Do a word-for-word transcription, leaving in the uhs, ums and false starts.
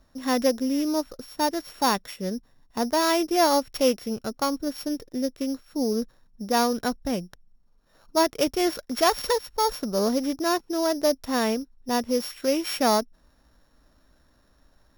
had a gleam of satisfaction at the idea of taking a complacent-looking fool down a peg. But it is just as possible he did not know at the time that his stray shot